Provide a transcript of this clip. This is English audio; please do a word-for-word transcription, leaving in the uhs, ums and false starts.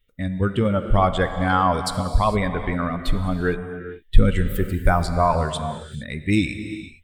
And we're doing a project now that's going to probably end up being around two hundred thousand dollars, two hundred fifty thousand dollars in, in A V.